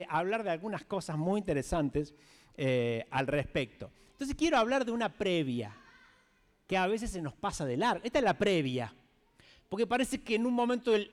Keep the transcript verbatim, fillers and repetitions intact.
hablar de algunas cosas muy interesantes eh, al respecto. Entonces quiero hablar de una previa, que a veces se nos pasa de largo. Esta es la previa, porque parece que en un momento el,